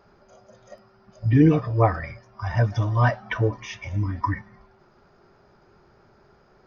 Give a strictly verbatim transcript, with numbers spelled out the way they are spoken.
Do not worry, I have the light torch in my grip.